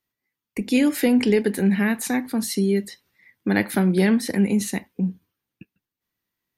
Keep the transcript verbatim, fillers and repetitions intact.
De gielfink libbet in haadsaak fan sied, mar ek fan wjirms en ynsekten.